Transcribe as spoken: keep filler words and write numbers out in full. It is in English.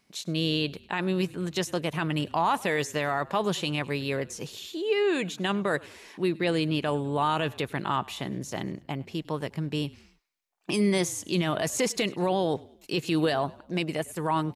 need, I mean, we just look at how many authors there are publishing every year. It's a huge number. We really need a lot of different options and, and people that can be in this, you know, assistant role, if you will. Maybe that's the wrong